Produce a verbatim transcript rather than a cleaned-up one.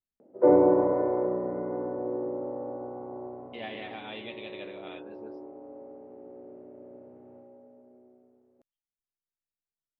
Iya iya, heeh, ingat ingat ingat, heeh, terus terus?